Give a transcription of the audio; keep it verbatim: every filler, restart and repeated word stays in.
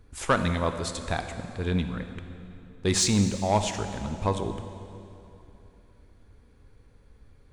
threatening about this detachment, at any rate. They seemed awe-stricken and puzzled.